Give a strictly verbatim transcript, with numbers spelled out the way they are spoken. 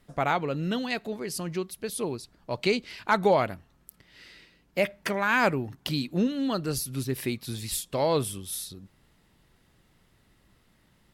parábola não é a conversão de outras pessoas, ok? Agora, é claro que um dos efeitos vistosos